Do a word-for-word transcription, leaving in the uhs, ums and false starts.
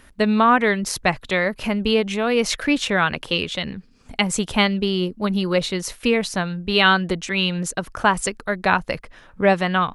The modern spectre can be a joyous creature on occasion, as he can be when he wishes fearsome beyond the dreams of classic or Gothic revenants.